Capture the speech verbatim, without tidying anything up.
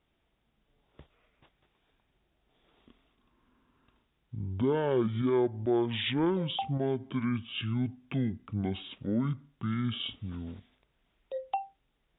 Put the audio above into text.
Да, я обожаю смотреть ютуб на свой песню.